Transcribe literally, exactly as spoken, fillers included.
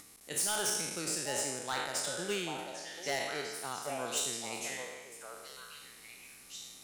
It's not as conclusive as you would like us to believe that it uh, emerged through nature.